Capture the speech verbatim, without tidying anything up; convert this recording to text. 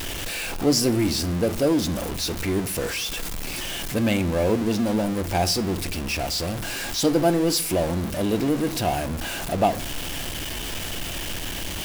was the reason that those notes appeared first. The main road was no longer passable to Kinshasa, so the money was flown a little at a time about